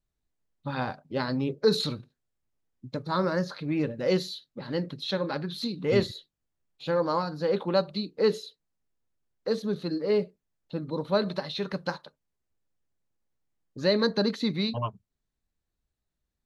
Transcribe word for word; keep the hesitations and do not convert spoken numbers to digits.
فيعني اصرف. انت بتتعامل مع ناس كبيره، ده اسم. يعني انت تشتغل مع بيبسي، ده مم. اسم. تشتغل مع واحد زي ايكولاب، دي اسم. اسم في الايه، في البروفايل بتاع الشركه بتاعتك. زي ما انت ليك سي في، طبعا.